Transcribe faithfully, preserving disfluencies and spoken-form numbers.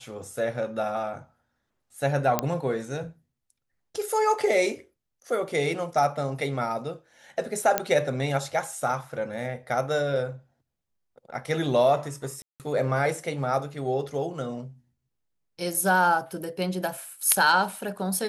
Serra da. Serra da alguma coisa. Que foi ok. Foi ok, não tá tão queimado. É porque sabe o que é também? Acho que a safra, né? Cada. Aquele lote específico é mais queimado que o outro ou não. Exato, depende da safra, com